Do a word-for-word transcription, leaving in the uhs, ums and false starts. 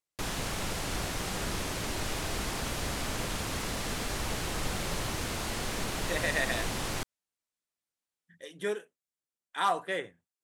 Yo, ah, ok.